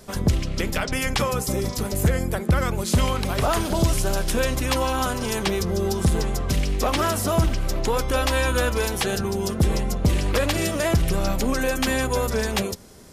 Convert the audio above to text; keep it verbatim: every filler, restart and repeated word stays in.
Bambuza twenty-one yemibuzo bangazona kodwa ngeke benze lutho bengingedwa kule meko bengi